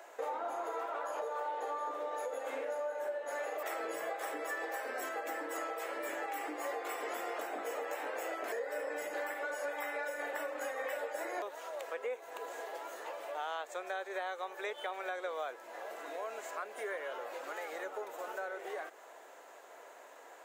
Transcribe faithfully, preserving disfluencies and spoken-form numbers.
সন্ধ্যা আরতি দেখা কমপ্লিট। কেমন লাগলো বল? মন শান্তি হয়ে গেল, মানে এরকম সন্ধ্যা আরতি